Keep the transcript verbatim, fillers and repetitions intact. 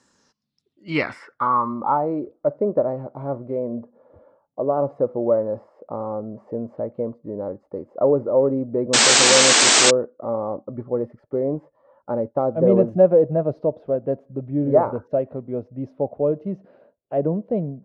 Yes, um, I I think that I, ha- I have gained a lot of self awareness um, since I came to the United States. I was already big on self awareness before uh, before this experience, and I thought I there mean, was it's never it never stops, right? That's the beauty of yeah. the cycle because these four qualities, I don't think